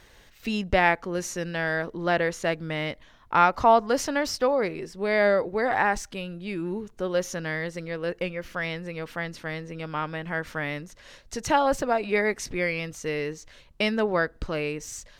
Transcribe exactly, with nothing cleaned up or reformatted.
feedback listener letter segment uh, called Listener Stories, where we're asking you, the listeners, and your li- and your friends and your friends' friends and your mama and her friends, to tell us about your experiences in the workplace,